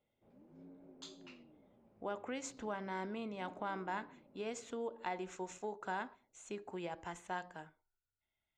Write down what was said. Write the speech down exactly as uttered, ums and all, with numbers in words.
Wakristo wanaamini ya kwamba Yesu alifufuka siku ya Pasaka.